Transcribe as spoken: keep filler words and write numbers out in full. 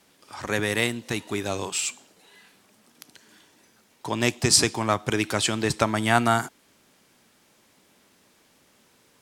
reverente y cuidadoso. Conéctese con la predicación de esta mañana.